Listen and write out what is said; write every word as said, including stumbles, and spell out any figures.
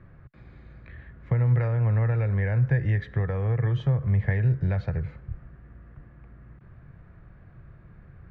Fue nombrado en honor al almirante y explorador ruso Mijaíl Lázarev.